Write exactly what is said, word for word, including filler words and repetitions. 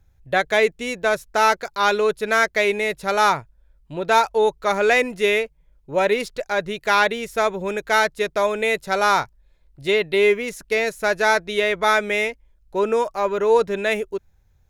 डकैती दस्ताक आलोचना कयने छलाह, मुदा ओ कहलनि जे वरिष्ठ अधिकारीसब हुनका चेतओने छलाह जे डेविसकेँ सजा दिअयबामे कोनो अवरोध नहि उठतनि।